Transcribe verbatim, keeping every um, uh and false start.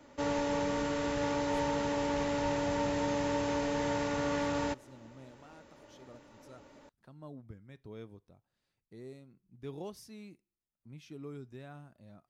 מה אתה חושב על הקבוצה? כמה הוא באמת אוהב אותה. דה רוסי, מי שלא יודע,